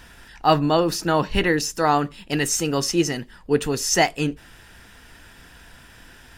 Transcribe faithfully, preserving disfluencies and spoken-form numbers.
of most no-hitters thrown in a single season, which was set in